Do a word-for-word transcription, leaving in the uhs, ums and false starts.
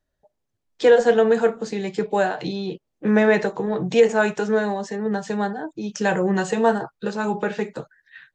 Quiero hacer lo mejor posible que pueda y me meto como diez hábitos nuevos en una semana y claro, una semana los hago perfecto,